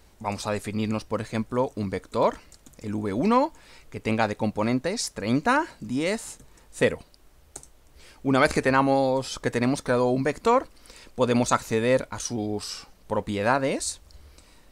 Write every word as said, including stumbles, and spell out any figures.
Vamos a definirnos, por ejemplo, un vector, el v uno, que tenga de componentes treinta, diez, cero. Una vez que tenemos, que tenemos creado un vector, podemos acceder a sus propiedades